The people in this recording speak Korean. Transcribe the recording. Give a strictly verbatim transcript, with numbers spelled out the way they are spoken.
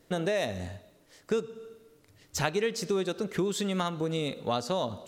했는데 그 자기를 지도해줬던 교수님 한 분이 와서